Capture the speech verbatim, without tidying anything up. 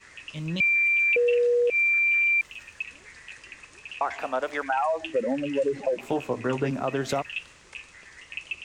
And me. Talk come out of your mouths, but only what is helpful for building others up.